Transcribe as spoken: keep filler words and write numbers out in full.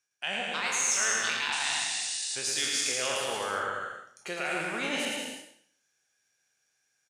I, I certainly haven't. The soup scale for, because I really